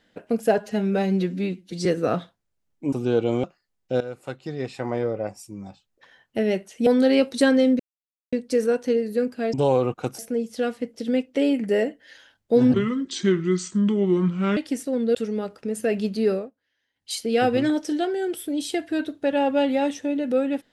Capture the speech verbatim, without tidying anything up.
Yapmak zaten bence büyük bir ceza. Katılıyorum. Ee, fakir yaşamayı öğrensinler. Evet. Onlara yapacağın en büyük ceza televizyon Doğru, katılıyorum. karşısında itiraf ettirmek değildi. Hı hı. Onların çevresinde olan herkese onları durmak. Mesela gidiyor. İşte Hı ya beni hı. hatırlamıyor musun? İş yapıyorduk beraber. Ya şöyle böyle